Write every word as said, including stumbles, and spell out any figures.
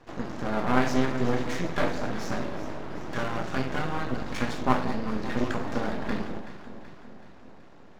The R S A F, there are three types at the site. The fighter one, the transport, and the helicopter, and